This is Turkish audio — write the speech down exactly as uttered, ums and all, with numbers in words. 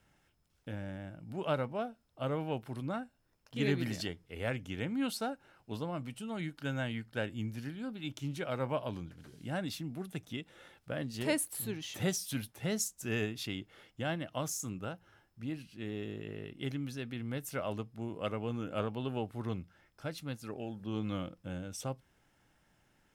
e, bu araba araba vapuruna girebilecek. Eğer giremiyorsa o zaman bütün o yüklenen yükler indiriliyor, bir ikinci araba alınabiliyor. Yani şimdi buradaki bence test sürüşü. Test sür test e, şeyi. Yani aslında bir e, elimize bir metre alıp bu arabanın arabalı vapurun kaç metre olduğunu e, sap